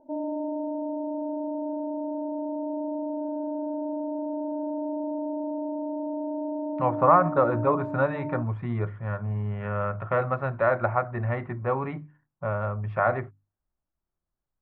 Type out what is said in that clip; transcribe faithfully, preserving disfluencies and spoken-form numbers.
هو بصراحة الد- الدوري السنة دي كان مثير يعني. آه، تخيل مثلا انت قاعد لحد نهاية الدوري، آه، مش عارف.